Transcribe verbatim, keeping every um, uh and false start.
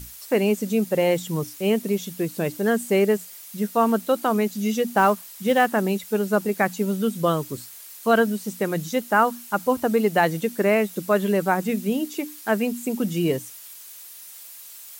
Transferência de empréstimos entre instituições financeiras de forma totalmente digital, diretamente pelos aplicativos dos bancos. Fora do sistema digital, a portabilidade de crédito pode levar de vinte a vinte e cinco dias.